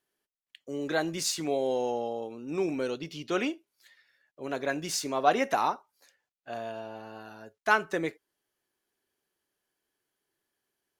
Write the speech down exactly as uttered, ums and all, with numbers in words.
un grandissimo numero di titoli, una grandissima varietà, eh, tante meccaniche.